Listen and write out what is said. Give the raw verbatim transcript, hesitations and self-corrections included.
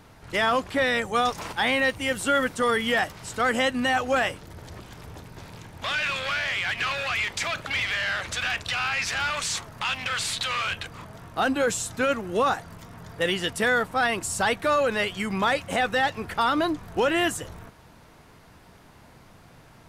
Yeah, okay, well, I ain't at the observatory yet. Start heading that way. By the way, I know why you took me there, to that guy's house. Understood. Understood what? That he's a terrifying psycho and that you might have that in common? What is it?